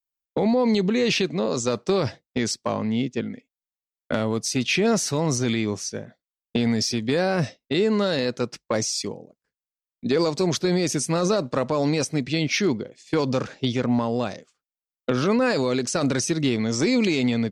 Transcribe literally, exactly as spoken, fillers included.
Умом не блещет, но зато исполнительный. А вот сейчас он злился. И на себя, и на этот поселок. Дело в том, что месяц назад пропал местный пьянчуга Федор Ермолаев. Жена его, Александра Сергеевна, заявление написала.